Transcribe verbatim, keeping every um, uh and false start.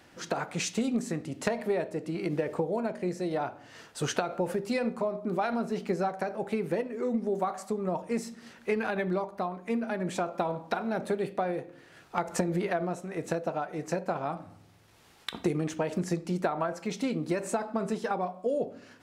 Stark gestiegen sind die Tech-Werte, die in der Corona-Krise ja so stark profitieren konnten, weil man sich gesagt hat, okay, wenn irgendwo Wachstum noch ist, in einem Lockdown, in einem Shutdown, dann natürlich bei Aktien wie Amazon et cetera et cetera. Dementsprechend sind die damals gestiegen. Jetzt sagt man sich aber, oh,